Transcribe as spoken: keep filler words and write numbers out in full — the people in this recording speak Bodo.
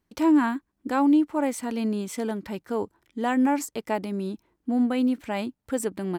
बिथाङा गावनि फरायसालिनि सोलोंथायखौ लार्नार्स एकादेमी, मुम्बाईनिफ्राय फोजोबदोंमोन।